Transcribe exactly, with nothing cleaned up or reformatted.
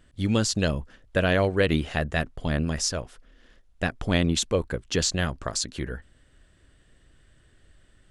You must know that I already had that plan myself. That plan you spoke of just now, prosecutor.